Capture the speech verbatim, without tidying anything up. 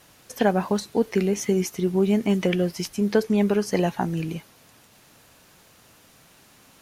Los trabajos útiles se distribuyen entre los distintos miembros de la familia.